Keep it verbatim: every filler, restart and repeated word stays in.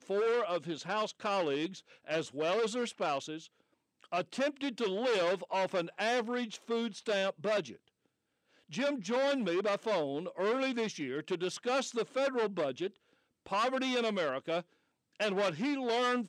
four of his House colleagues, as well as their spouses, attempted to live off an average food stamp budget. Jim joined me by phone early this year to discuss the federal budget, poverty in America, and what he learned